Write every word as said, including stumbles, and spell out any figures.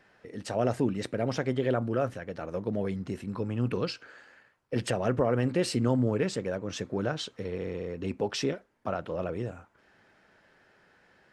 el chaval azul, y esperamos a que llegue la ambulancia, que tardó como veinticinco minutos, el chaval probablemente, si no muere, se queda con secuelas eh, de hipoxia para toda la vida.